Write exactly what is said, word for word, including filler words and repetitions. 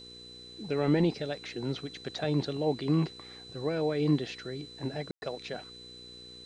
There are many collections which pertain to logging, the railway industry and agriculture.